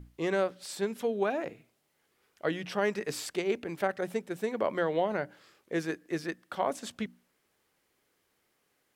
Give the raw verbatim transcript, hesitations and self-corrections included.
in a sinful way? Are you trying to escape? In fact, I think the thing about marijuana is it is it causes people